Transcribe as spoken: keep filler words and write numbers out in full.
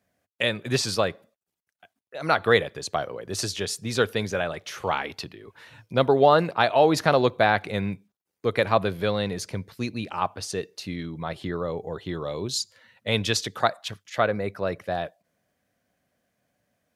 and this is like, I'm not great at this, by the way. This is just, these are things that I like try to do. Number one, I always kind of look back and look at how the villain is completely opposite to my hero or heroes. And just to try, try to make like that